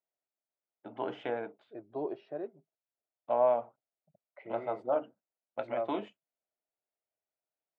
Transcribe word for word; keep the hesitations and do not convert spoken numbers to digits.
الضوء الشارد. الضوء الشارد؟ آه، ما أوكي. تهزرش، ما لأ ما سمعتوش؟